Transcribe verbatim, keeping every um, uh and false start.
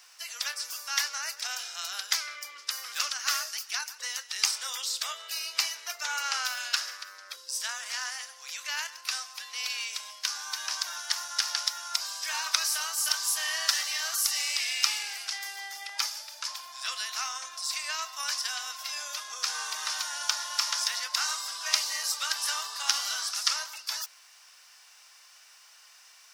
Cigarettes were by my car. Don't know how they got there. There's no smoking in the bar. Starry-eyed, well, you got company. Drive us on Sunset and you'll see. Don't take long to see your point of view. Said you're bound for greatness, but don't call us my brother.